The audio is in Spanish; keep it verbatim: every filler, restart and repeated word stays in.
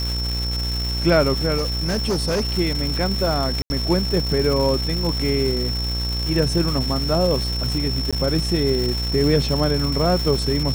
Claro, claro. Nacho, sabés que me encanta que me cuentes, pero tengo que ir a hacer unos mandados, así que si te parece, te voy a llamar en un rato, seguimos